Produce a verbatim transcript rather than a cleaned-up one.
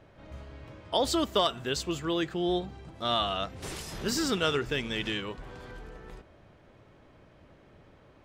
Also thought this was really cool. Uh, this is another thing they do.